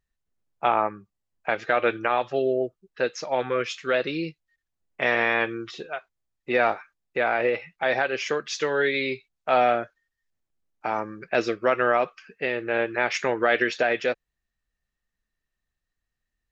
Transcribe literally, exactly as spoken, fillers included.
Um, I've got a novel that's almost ready, and uh, yeah, yeah, I I had a short story uh, um, as a runner-up in a National Writers Digest